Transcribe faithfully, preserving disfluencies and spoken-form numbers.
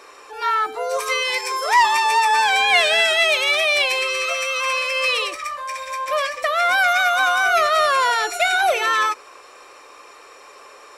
那不明罪，准得